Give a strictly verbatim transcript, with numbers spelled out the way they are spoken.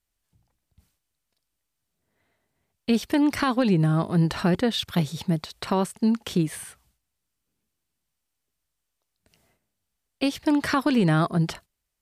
Ich bin Carolina und heute spreche ich mit Thorsten Kies. Ich bin Carolina und